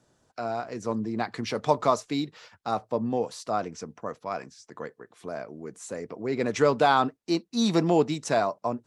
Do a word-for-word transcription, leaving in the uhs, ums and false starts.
uh, is on the Nat Coombs Show podcast feed uh, for more stylings and profilings, as the great Ric Flair would say. But we're going to drill down in even more detail on